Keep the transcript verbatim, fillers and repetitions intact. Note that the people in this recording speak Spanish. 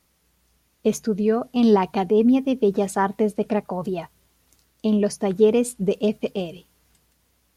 Estudió en la Academia de Bellas Artes de Cracovia, en los talleres de Fr.